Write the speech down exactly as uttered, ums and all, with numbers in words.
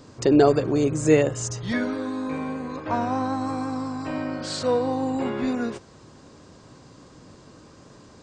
to know that we exist. You are so beautiful.